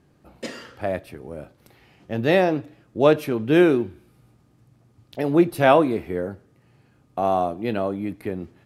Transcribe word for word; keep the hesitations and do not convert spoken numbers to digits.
patch it with. And then what you'll do, and we tell you here, uh, you know, you can